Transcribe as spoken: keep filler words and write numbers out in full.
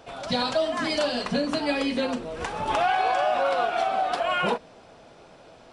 甲洞区的陈胜尧医生。